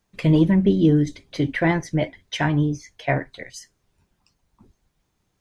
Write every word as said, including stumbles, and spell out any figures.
It can even be used to transmit Chinese characters.